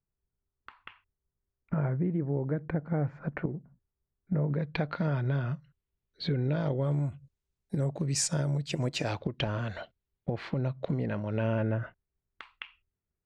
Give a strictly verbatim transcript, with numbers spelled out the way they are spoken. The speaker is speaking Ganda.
abiri bw'ogattako asatu n'ogattako ana zonna awamu n'okubisaamu kimu kyakutaano ofuna kkumi na munaana.